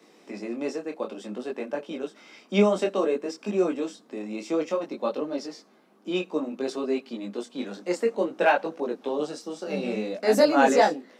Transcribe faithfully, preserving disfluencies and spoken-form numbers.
de seis meses de cuatrocientos setenta kilos y once toretes criollos de dieciocho a veinticuatro meses y con un peso de quinientos kilos. Este contrato por todos estos eh, es animales, el inicial.